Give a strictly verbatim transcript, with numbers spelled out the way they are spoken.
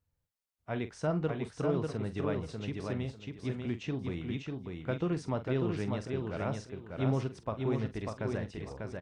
Александр устроился на диване с чипсами и включил боевик, который смотрел уже несколько раз и может спокойно пересказать его.